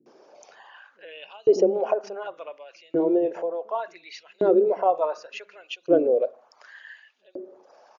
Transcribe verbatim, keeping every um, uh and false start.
هذا يسموه حرف ثنائي الضربات، لأنه من الفروقات اللي شرحناها بالمحاضرة. شكرا شكرا نورة.